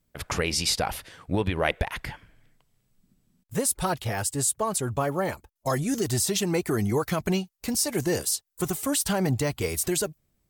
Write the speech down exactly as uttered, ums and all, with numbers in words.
of crazy stuff. We'll be right back. This podcast is sponsored by Ramp. Are you the decision maker in your company? Consider this. For the first time in decades, there's a